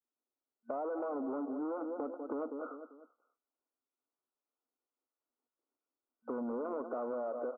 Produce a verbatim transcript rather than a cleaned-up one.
Fala, mano, bom dia, quanto tempo? Tô mesmo, eu tava até